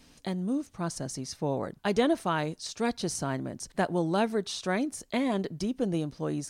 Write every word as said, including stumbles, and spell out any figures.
and move processes forward. Identify stretch assignments that will leverage strengths and deepen the employee's